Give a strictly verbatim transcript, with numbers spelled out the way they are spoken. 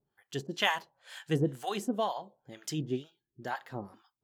just to chat, visit voice of all m t g dot com.